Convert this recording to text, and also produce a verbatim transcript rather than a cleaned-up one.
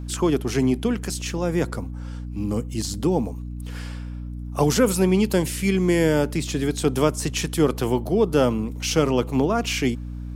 сходят уже не только с человеком, но и с домом. А уже в знаменитом фильме тысяча девятьсот двадцать четвёртого года «Шерлок-младший»